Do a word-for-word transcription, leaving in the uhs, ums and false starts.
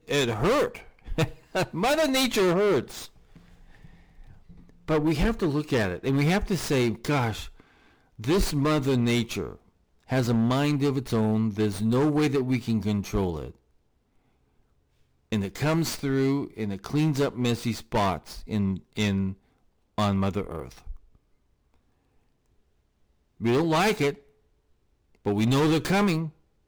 it hurt. Mother Nature hurts. But we have to look at it, and we have to say, gosh, this Mother Nature has a mind of its own. There's no way that we can control it. And it comes through, and it cleans up messy spots in in on Mother Earth. We don't like it, but we know they're coming.